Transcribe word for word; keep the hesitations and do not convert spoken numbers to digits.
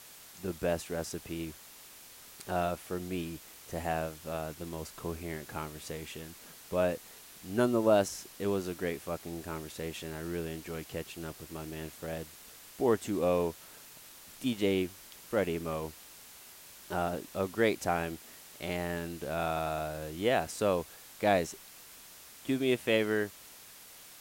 the best recipe uh, for me to have uh, the most coherent conversation. But nonetheless, it was a great fucking conversation. I really enjoyed catching up with my man Fred. four two zero D J Freddy Mo. Uh, a great time. And uh, yeah, so guys, do me a favor.